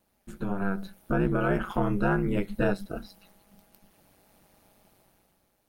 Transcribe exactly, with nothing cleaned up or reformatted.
دارد ولی برای خواندن یک دست است.